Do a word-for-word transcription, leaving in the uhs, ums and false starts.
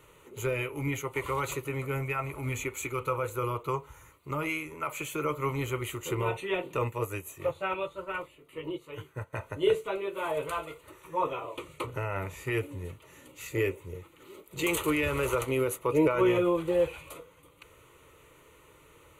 że umiesz opiekować się tymi gołębiami, umiesz je przygotować do lotu. No i na przyszły rok również, żebyś utrzymał to znaczy ja, tą pozycję. To samo co zawsze, pszenica i nic tam nie daje, żadnych woda. A, świetnie, świetnie. Dziękujemy za miłe spotkanie. Dziękuję również.